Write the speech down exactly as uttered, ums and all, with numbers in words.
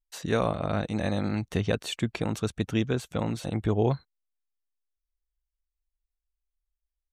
ja in einem der Herzstücke unseres Betriebes bei uns im Büro.